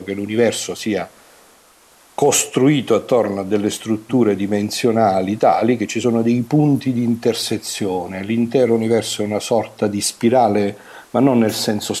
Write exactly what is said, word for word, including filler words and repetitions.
che l'universo sia costruito attorno a delle strutture dimensionali tali che ci sono dei punti di intersezione. L'intero universo è una sorta di spirale, ma non nel senso